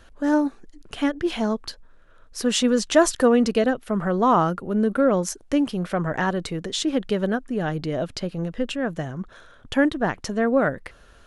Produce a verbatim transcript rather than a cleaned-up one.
Well, it can't be helped. So she was just going to get up from her log when the girls, thinking from her attitude that she had given up the idea of taking a picture of them, turned back to their work.